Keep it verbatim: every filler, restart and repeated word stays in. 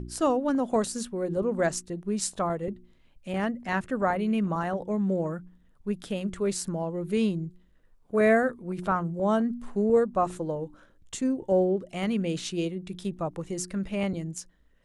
So when the horses were a little rested, we started, and after riding a mile or more, we came to a small ravine, where we found one poor buffalo, too old and emaciated to keep up with his companions.